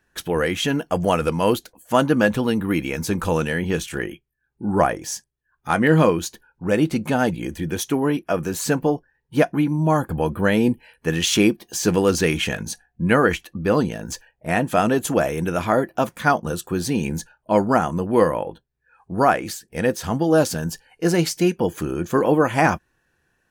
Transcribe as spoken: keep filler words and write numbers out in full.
Exploration of one of the most fundamental ingredients in culinary history, rice. I'm your host, ready to guide you through the story of the simple yet remarkable grain that has shaped civilizations, nourished billions, and found its way into the heart of countless cuisines around the world. Rice, in its humble essence, is a staple food for over half